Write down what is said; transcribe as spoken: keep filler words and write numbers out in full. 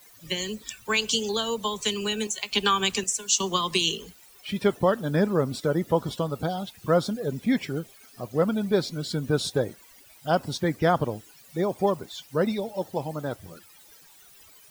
been ranking low both in women's economic and social well-being. She took part in an interim study focused on the past, present, and future of women in business in this state. At the state capitol, Dale Forbes, Radio Oklahoma Network.